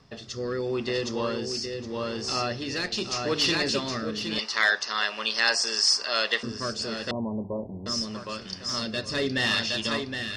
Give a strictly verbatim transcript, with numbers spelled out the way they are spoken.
The tutorial we did was, we did was uh, he's actually twitching uh, he's actually his arm twitching the entire time when he has his uh, different parts of the thumb on the buttons. Thumb on the buttons. Uh, that's how you mash. Uh, that's you how you mash.